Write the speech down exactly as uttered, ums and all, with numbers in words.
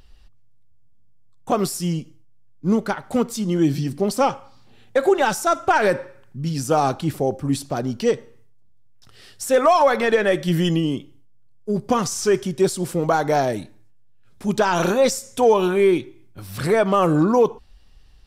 comme si nous ka continuer vivre comme ça. Et qu'on y a ça paraît bizarre qu'il faut plus paniquer. C'est là où il y a des gens qui viennent ou penser qu'ils étaient sous fond bagay pour ta restaurer vraiment l'autre